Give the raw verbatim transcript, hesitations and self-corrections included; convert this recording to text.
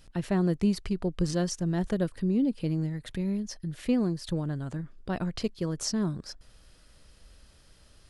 I found that these people possessed a method of communicating their experience and feelings to one another by articulate sounds.